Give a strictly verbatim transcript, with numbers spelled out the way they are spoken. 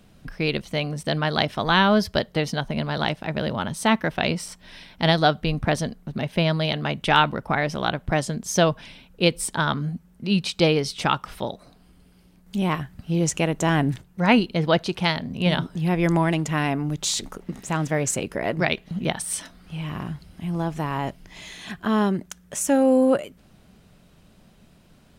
creative things than my life allows, but there's nothing in my life I really want to sacrifice. And I love being present with my family, and my job requires a lot of presence. So it's, um, each day is chock full. Yeah. You just get it done. Right. Is what you can, you know. You have your morning time, which sounds very sacred. Right. Yes. Yeah. I love that. Um, so